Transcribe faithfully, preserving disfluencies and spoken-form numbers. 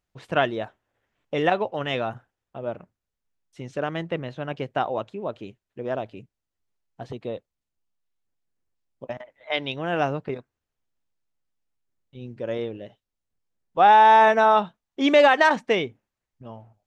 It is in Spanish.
Australia. El lago Onega. A ver, sinceramente me suena que está o aquí o aquí. Le voy a dar aquí. Así que, pues, en ninguna de las dos que yo. Increíble. Bueno, y me ganaste. No.